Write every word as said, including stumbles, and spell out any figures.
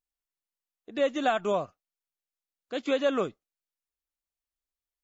ide jila dor ka chweje loj